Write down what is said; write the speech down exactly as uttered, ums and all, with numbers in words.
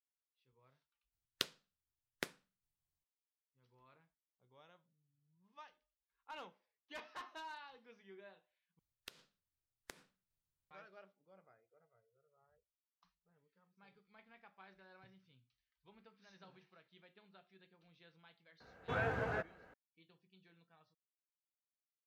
Deixa agora. E agora? Agora vai! Ah, não! Conseguiu, galera. Agora, agora, agora vai, agora vai, agora vai. vai o Mike, o Mike não é capaz, galera, mas enfim. Vamos então finalizar o vídeo por aqui. Vai ter um desafio daqui a alguns dias, Mike versus Então fiquem de olho no canal.